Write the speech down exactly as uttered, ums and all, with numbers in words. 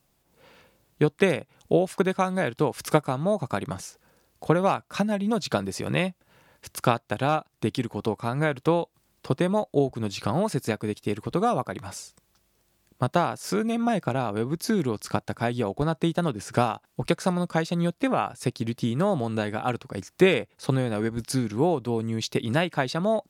よって往復で考えるとふつかかんもかかります。これはかなりの時間ですよね。ふつかあったらできることを考えると、とても多くの時間を節約できていることがわかります。また数年前から ウェブ ツールを使った会議を行っていたのですが、お客様の会社によってはセキュリティの問題があるとか言って、そのような ウェブ ツールを導入していない会社も